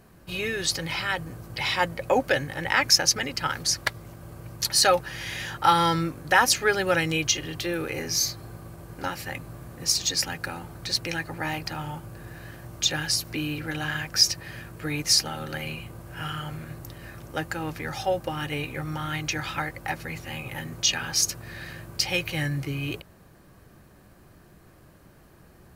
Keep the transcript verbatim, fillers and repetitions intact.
used and had had open and access many times. So um, that's really what I need you to do, is nothing. Is to just let go. Just be like a rag doll. Just be relaxed. Breathe slowly. Um, let go of your whole body, your mind, your heart, everything, and just take in the